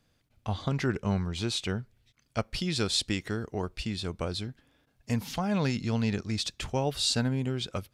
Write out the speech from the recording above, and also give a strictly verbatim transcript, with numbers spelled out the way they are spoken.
a one hundred ohm resistor, a piezo speaker or piezo buzzer, and finally you'll need at least twelve centimeters of